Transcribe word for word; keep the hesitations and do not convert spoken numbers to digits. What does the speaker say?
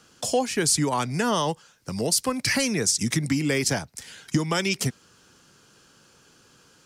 cautious you are now, the more spontaneous you can be later. Your money can